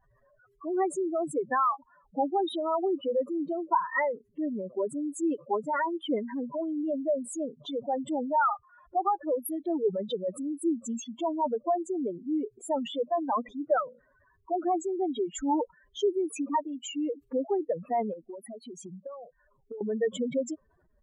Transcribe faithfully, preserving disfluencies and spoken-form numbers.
公开信中写道，国会十号未决的竞争法案对美国经济、国家安全和供应链韧性至关重要，包括投资对我们整个经济极其重要的关键领域，像是半导体等。公开信更指出，世界其他地区不会等待美国采取行动，我们的全球经